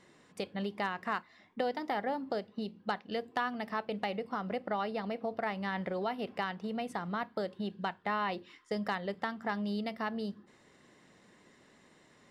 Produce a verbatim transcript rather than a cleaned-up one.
เจ็ดนาฬิกาค่ะโดยตั้งแต่เริ่มเปิดหีบบัตรเลือกตั้งนะคะเป็นไปด้วยความเรียบร้อยยังไม่พบรายงานหรือว่าเหตุการณ์ที่ไม่สามารถเปิดหีบบัตรได้ซึ่งการเลือกตั้งครั้งนี้นะคะมี